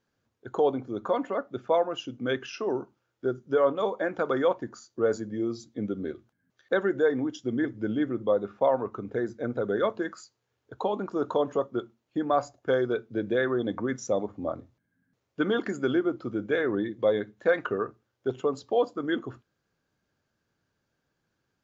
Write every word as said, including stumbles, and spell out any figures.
According to the contract, the farmer should make sure that there are no antibiotics residues in the milk. Every day in which the milk delivered by the farmer contains antibiotics, according to the contract, the, he must pay the, the dairy an agreed sum of money. The milk is delivered to the dairy by a tanker that transports the milk of